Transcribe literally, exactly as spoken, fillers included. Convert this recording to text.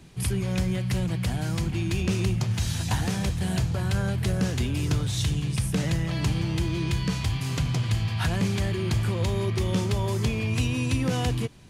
艶やかな香り、あったばかりの視線、流行る鼓動に言い訳